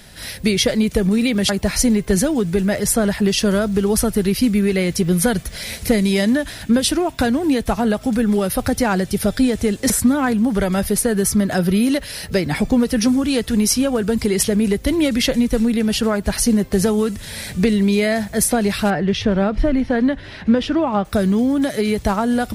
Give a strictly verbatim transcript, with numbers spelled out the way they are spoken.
بشأن تمويل مشروع تحسين التزود بالماء الصالح للشراب بالوسط الريفي بولاية بنزرت. ثانيا مشروع قانون يتعلق بالموافقة على اتفاقية الإصناع المبرمة في السادس من أبريل بين حكومة الجمهورية التونسية والبنك الإسلامي للتنمية بشأن تمويل مشروع تحسين التزود بالمياه الصالحة للشراب. ثالثا مشروع قانون يتعلق